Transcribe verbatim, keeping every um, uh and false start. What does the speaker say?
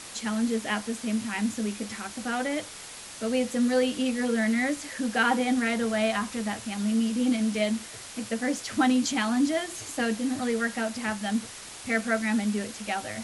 challenges at the same time so we could talk about it. But we had some really eager learners who got in right away after that family meeting and did like the first twenty challenges, so it didn't really work out to have them pair program and do it together.